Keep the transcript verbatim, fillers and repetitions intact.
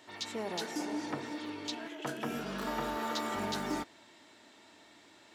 Ще раз.